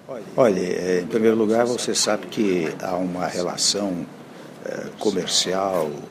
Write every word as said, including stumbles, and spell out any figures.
Olha, em primeiro lugar, você sabe que há uma relação comercial